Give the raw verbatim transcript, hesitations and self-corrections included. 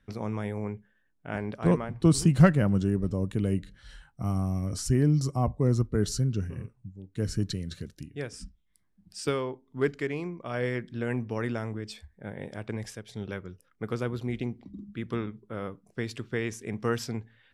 on my own. And तो, I man- तो सीखा क्या मुझे ये बताओ कि like uh, sales आपको as a person जो है mm-hmm. वो कैसे change करती है? Yes. So with Careem, I learned body language uh, at an exceptional level because I was meeting people uh, face to face in person.